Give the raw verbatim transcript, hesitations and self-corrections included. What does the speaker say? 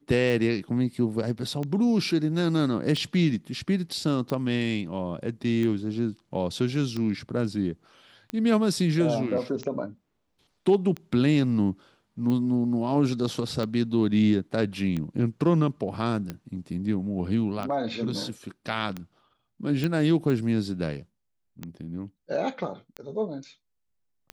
matéria, como é que eu... Aí o pessoal, bruxo, ele, não, não, não, é Espírito, Espírito Santo, amém, ó, é Deus, é Jesus, ó, seu Jesus, prazer. E mesmo assim, Jesus, é, todo pleno, no, no, no auge da sua sabedoria, tadinho, entrou na porrada, entendeu? Morreu lá, Imagina. crucificado. Imagina eu com as minhas ideias, entendeu? É, claro, exatamente.